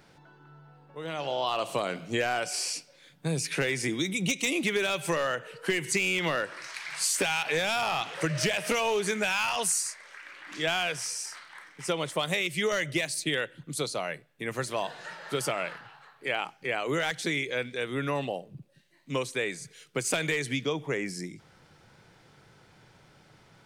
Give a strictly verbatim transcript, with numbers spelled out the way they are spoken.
We're going to have a lot of fun. Yes. That's crazy. We can, can you give it up for our creative team or staff? Yeah. For Jethro who's in the house. Yes. It's so much fun. Hey, if you are a guest here, I'm so sorry. You know, first of all, so sorry. Yeah, yeah. We're actually, uh, we're normal most days. But Sundays, we go crazy.